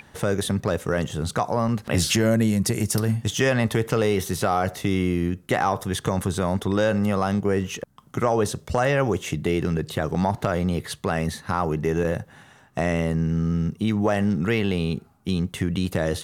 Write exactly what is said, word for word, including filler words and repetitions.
Ferguson played for Rangers in Scotland. His journey into Italy. His journey into Italy, his desire to get out of his comfort zone, to learn a new language, grow as a player, which he did under Thiago Motta, and he explains how he did it. And he went really into details